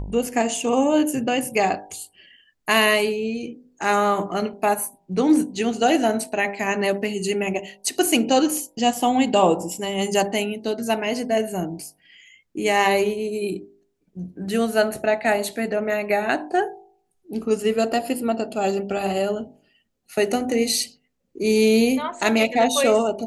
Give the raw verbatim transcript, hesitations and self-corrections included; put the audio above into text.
duas cachorras e dois gatos. Aí, há- ano pass... de uns, de uns dois anos pra cá, né, eu perdi minha gata. Tipo assim, todos já são idosos, né? Já tem todos há mais de dez anos. E aí, de uns anos pra cá, a gente perdeu minha gata. Inclusive, eu até fiz uma tatuagem pra ela. Foi tão triste. E Nossa, a minha amiga, depois cachorra